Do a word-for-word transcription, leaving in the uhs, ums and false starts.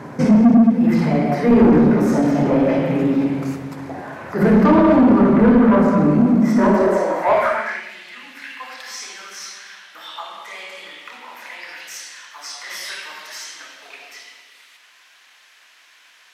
heeft hij tweehonderd procent gelijk gekregen. De vertolking door Bill Crosby stelt met zijn vijfhonderd miljoen verkochte singles nog altijd in het Book of Records als best verkochte single ooit.